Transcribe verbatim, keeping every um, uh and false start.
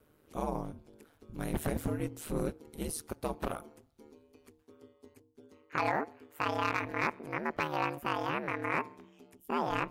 Oh, my favorite food is ketoprak. Halo, saya Rahmat. Nama panggilan saya Mamat. Saya